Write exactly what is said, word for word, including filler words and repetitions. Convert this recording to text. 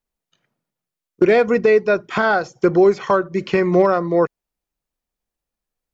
With every day that passed, the boy's heart became more and more